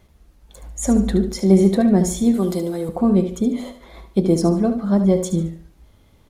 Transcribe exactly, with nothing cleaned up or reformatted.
Somme toute, les étoiles massives ont des noyaux convectifs et des enveloppes radiatives.